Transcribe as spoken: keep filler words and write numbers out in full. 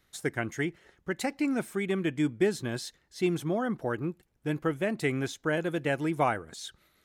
the country, protecting the freedom to do business seems more important than preventing the spread of a deadly virus.